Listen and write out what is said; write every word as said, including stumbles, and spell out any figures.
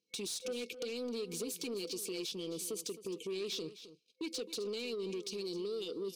to strike down the existing legislation on assisted procreation, which up till now under Taylor law was